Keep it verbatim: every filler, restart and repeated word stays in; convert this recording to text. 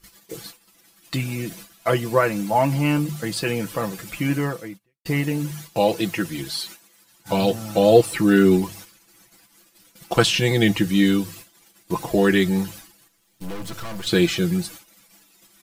Yes. Do you are you writing longhand? Are you sitting in front of a computer? Are you dictating? All interviews, all uh, all through questioning and interview, recording loads of conversations,